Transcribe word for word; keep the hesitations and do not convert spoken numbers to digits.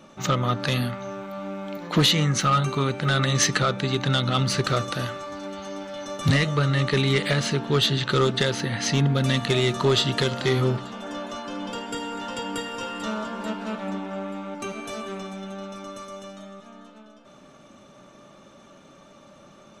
फरमाते हैं, खुशी इंसान को इतना नहीं सिखाती जितना गम सिखाता है। नेक बनने के लिए ऐसे कोशिश करो जैसे हसीन बनने के लिए कोशिश करते हो।